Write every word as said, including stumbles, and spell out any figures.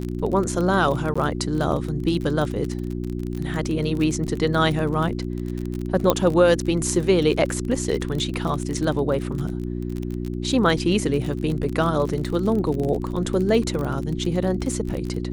but once allow her right to love and be beloved, and had he any reason to deny her right? Had not her words been severely explicit when she cast his love away from her? She might easily have been beguiled into a longer walk, onto a later hour than she had anticipated.